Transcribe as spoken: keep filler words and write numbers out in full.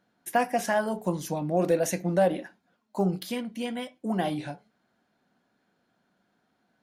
Está casado con su amor de la secundaria, con quien tiene una hija.